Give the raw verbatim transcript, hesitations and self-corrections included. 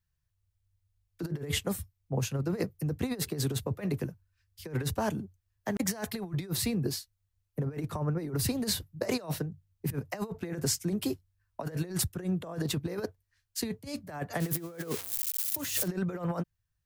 to the direction of motion of the wave. In the previous case, it was perpendicular. Here it is parallel. And exactly would you have seen this in a very common way? You would have seen this very often if you've ever played with a slinky or that little spring toy that you play with. So you take that, and if you were to push a little bit on one,